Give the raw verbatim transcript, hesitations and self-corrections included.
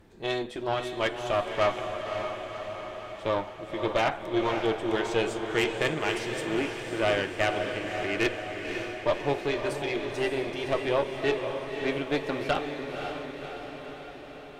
and to launch Microsoft browser. So if we go back, we want to go to where it says create pin. Mine says delete because I already have it created. But hopefully this video did indeed help you out. If it did, leave it a big thumbs up.